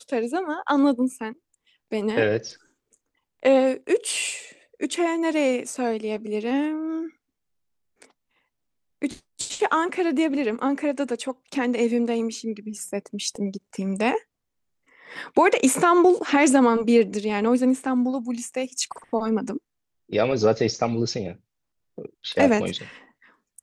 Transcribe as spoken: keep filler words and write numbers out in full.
tutarız ama anladın sen beni. Evet. Ee, üç, üçe nereyi söyleyebilirim? Üçe Ankara diyebilirim. Ankara'da da çok kendi evimdeymişim gibi hissetmiştim gittiğimde. Bu arada İstanbul her zaman birdir yani. O yüzden İstanbul'u bu listeye hiç koymadım. Ya ama zaten İstanbul'dasın ya. Şey yapma o Evet. yüzden.